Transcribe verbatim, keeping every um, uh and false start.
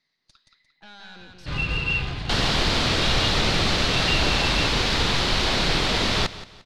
Um, so